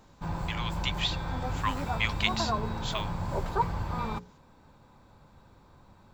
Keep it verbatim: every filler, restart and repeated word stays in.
you know, tips from Bill Gates. So